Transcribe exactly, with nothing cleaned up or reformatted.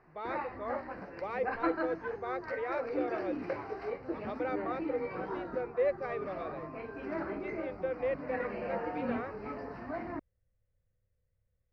बात कऽ वाईफाई पर जुड़बाक प्रयास कऽ रहल छी। हमरा मात्र त्रुटि संदेश आबि रहल अछि। उचित इंटरनेट कनेक्शनक बिना